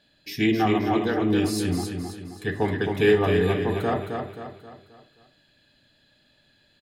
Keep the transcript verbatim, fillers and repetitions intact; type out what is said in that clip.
Cina la modernissima, che competeva all'epoca